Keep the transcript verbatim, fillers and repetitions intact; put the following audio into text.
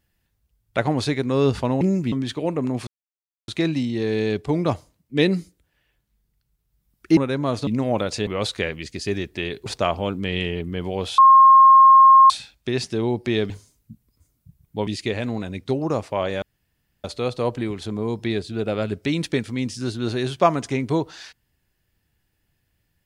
Der kommer sikkert noget fra nogen. Vi skal rundt om nogle forskellige øh, punkter, men en af dem er sådan i nord, der til, vi også skal, vi skal sætte et øh, starthold med, med vores bedste O B'er, hvor vi skal have nogle anekdoter fra jer største oplevelse med O B og så videre. Der har været lidt benspænd fra min side og så videre, så jeg synes bare, man skal hænge på.